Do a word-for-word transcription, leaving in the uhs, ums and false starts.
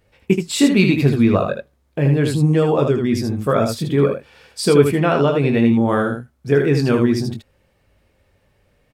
it should be because we love it. And there's no other reason for us to do it. So if you're not loving it anymore, there is no reason to